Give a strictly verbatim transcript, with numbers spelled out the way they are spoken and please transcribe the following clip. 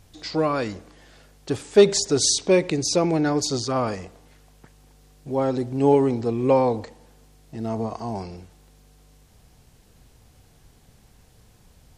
try to fix the speck in someone else's eye while ignoring the log in our own.